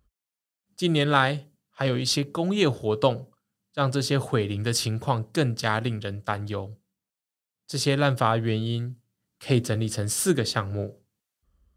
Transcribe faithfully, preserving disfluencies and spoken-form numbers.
近年来还有一些工业活动让这些毁林的情况更加令人担忧。这些滥伐原因可以整理成四个项目。